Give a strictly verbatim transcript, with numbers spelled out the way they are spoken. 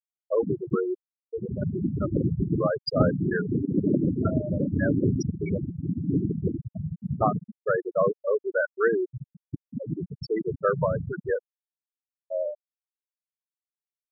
over the roof. So that would come to the right side here. Uh, and it's concentrated over that roof. As you can see, the termites are getting uh,